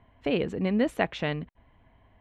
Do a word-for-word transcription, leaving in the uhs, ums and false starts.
phase. And in this section,